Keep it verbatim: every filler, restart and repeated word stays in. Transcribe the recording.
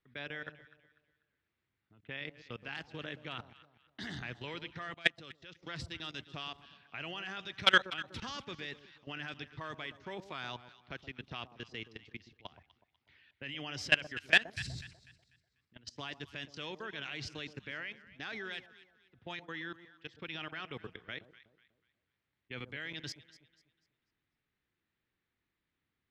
better. Okay, so that's what I've got. I've lowered the carbide till it's just resting on the top. I don't want to have the cutter on top of it. I want to have the carbide profile touching the top of this eighth inch feed supply. Then you want to set up your fence. I'm going to slide the fence over. I'm going to isolate the bearing. Now you're at the point where you're just putting on a round over bit, right? You have a bearing in the